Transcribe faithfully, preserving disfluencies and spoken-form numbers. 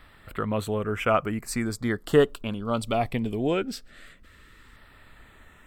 after a muzzleloader shot, but you can see this deer kick, and he runs back into the woods.